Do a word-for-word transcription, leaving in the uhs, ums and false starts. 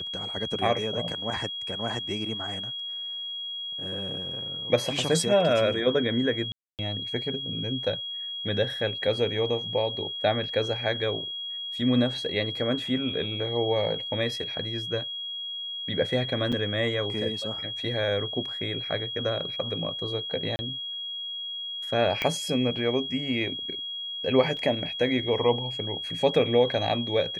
بتاع الحاجات الرياضيه عارف ده، اه. كان واحد كان واحد بيجري معانا. آه، بس وفي شخصيات حاسسها كتيره. رياضة جميلة جدا، يعني فكرة إن أنت مدخل كذا رياضة في بعض وبتعمل كذا حاجة وفي منافسة، يعني كمان في ال- اللي هو الخماسي الحديث ده بيبقى فيها كمان رماية، اوكي وتقريبا صح. كان فيها ركوب خيل حاجة كده لحد ما أتذكر يعني. فحاسس إن الرياضات دي الواحد كان محتاج يجربها في الو- في الفترة اللي هو كان عنده وقت